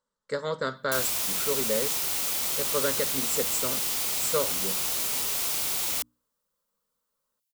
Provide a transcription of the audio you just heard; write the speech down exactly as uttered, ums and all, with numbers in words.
quarante impasse du Floribès, quatre-vingt-quatre mille sept cents Sorgues